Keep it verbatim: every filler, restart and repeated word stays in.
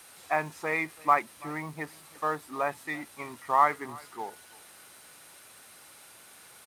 unsafe like during his first lesson in driving school.